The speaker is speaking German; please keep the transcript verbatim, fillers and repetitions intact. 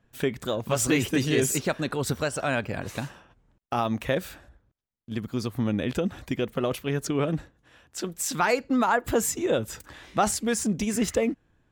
Fick drauf, was, was richtig ist. ist. Ich habe eine große Fresse. Ah, okay, alles klar. Ähm, Kev, liebe Grüße auch von meinen Eltern, die gerade per Lautsprecher zuhören. Zum zweiten Mal passiert. Was müssen die sich denken?